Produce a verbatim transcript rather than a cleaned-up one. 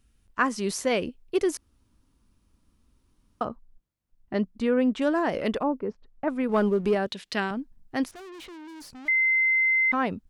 As you say, it is... And during July and August, everyone will be out of town, and so we shall lose no time.